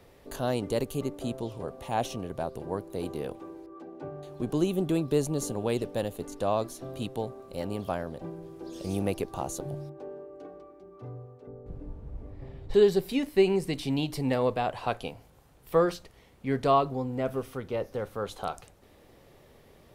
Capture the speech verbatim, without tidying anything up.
Kind, dedicated people who are passionate about the work they do. We believe in doing business in a way that benefits dogs, people, and the environment, and you make it possible. So there's a few things that you need to know about hucking. First, your dog will never forget their first huck.